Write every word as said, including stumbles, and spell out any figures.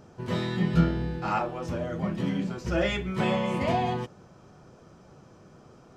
I was there when Jesus saved me.